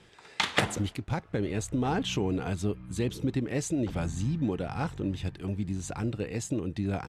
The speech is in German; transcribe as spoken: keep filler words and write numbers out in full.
Hat's mich gepackt beim ersten Mal schon. Also selbst mit dem Essen, ich war sieben oder acht und mich hat irgendwie dieses andere Essen und dieser